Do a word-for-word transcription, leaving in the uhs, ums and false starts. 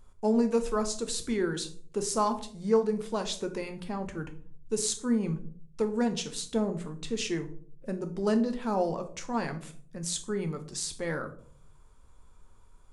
Only the thrust of spears, the soft, yielding flesh that they encountered, the scream, the wrench of stone from tissue, and the blended howl of triumph and scream of despair.